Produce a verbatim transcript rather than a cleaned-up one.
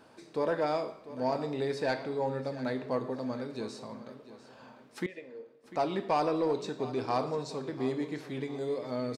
త్వరగా మార్నింగ్ లేసి యాక్టివ్గా ఉండటం, నైట్ పడుకోవడం అనేది చేస్తూ ఉంటారు. ఫీడింగ్, తల్లి పాలల్లో వచ్చే కొద్ది హార్మోన్స్ తోటి బేబీకి ఫీడింగ్